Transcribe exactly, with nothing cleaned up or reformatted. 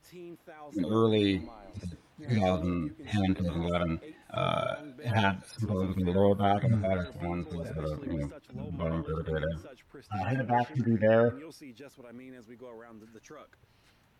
early two thousand ten, two thousand eleven, uh, it had supposedly lower back and the better ones with the, you know, bone vertebrae. I had a back to do there. You'll see just what I mean as we go around the, the truck.